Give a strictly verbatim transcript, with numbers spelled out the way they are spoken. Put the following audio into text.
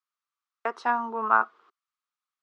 Io Canggu mak